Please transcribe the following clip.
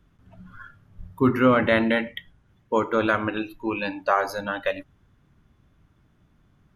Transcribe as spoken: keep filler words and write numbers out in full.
Kudrow attended Portola Middle School in Tarzana, California.